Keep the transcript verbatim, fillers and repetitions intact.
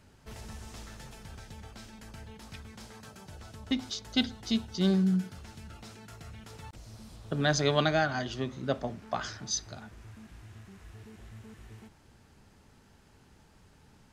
Nessa aqui eu vou na garagem ver o que dá pra upar esse cara.